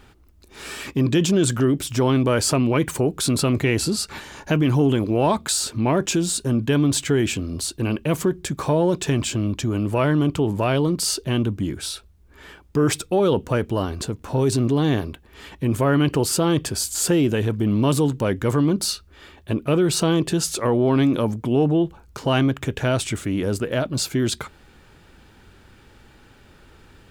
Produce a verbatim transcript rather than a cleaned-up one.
Indigenous groups, joined by some white folks in some cases, have been holding walks, marches, and demonstrations in an effort to call attention to environmental violence and abuse. Burst oil pipelines have poisoned land. Environmental scientists say they have been muzzled by governments, and other scientists are warning of global climate catastrophe as the atmosphere's